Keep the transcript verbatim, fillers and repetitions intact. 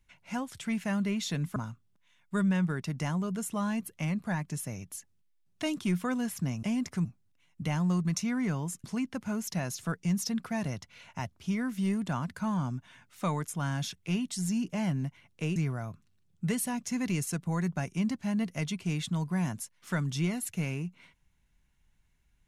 Health Tree Foundation from. Remember to download the slides and practice aids. Thank you for listening and com- download materials. Complete the post test for instant credit at peerview.com forward slash HZN80. This activity is supported by independent educational grants from G S K,